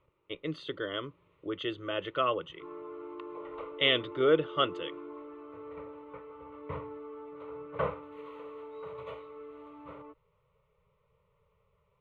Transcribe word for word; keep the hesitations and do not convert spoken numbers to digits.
Instagram, which is Magicology. And good hunting.